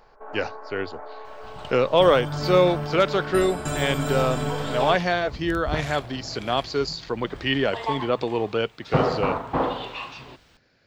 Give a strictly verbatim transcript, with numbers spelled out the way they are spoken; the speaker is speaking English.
Yeah, seriously. Uh, all right, so so that's our crew, and um, now I have here I have the synopsis from Wikipedia. I cleaned it up a little bit because uh,